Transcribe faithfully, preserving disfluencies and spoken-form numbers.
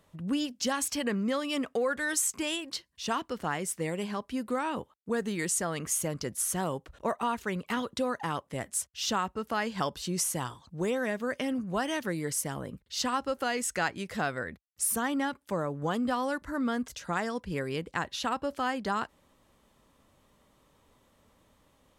We just hit a million orders stage. Shopify's there to help you grow. Whether you're selling scented soap or offering outdoor outfits, Shopify helps you sell. Wherever and whatever you're selling, Shopify's got you covered. Sign up for a one dollar per month trial period at shopify dot com.